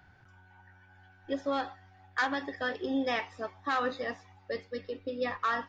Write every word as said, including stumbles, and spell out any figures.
Useful alphabetical index of parishes with Wikipedia articles.